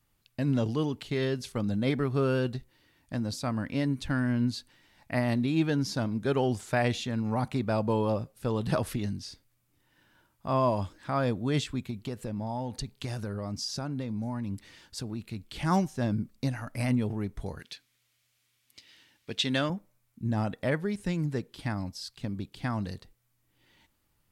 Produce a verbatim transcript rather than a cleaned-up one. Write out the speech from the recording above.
and the little kids from the neighborhood and the summer interns and even some good old-fashioned Rocky Balboa Philadelphians. Oh, how I wish we could get them all together on Sunday morning so we could count them in our annual report. But you know, not everything that counts can be counted.